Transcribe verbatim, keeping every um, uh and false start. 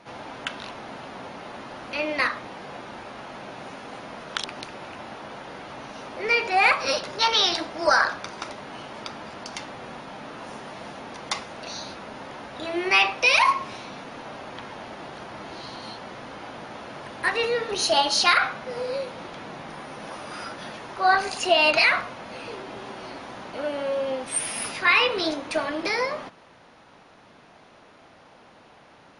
എണ്ണ. എന്നിട്ട് ഇങ്ങനെ എടുക്കുക. എന്നിട്ട് അതിനു ശേഷം കുറച്ച് നേരം ഫൈവ് മിനിറ്റ് കൊണ്ട്